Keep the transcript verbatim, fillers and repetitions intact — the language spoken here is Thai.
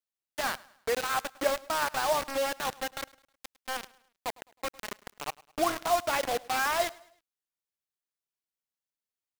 เนี่ยเวลามันเยอะมากแล้วเอาเงินเอาเงินคุณเข้าใจผมไหม